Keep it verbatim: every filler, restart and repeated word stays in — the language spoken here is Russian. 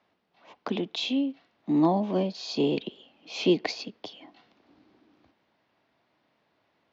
включи новые серии фиксики